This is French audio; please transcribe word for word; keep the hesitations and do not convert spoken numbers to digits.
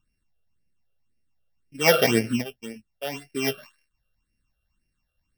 D'accord, d'accord. Je pense que